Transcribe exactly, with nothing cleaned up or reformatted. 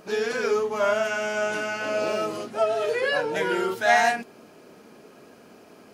New world, a new fan.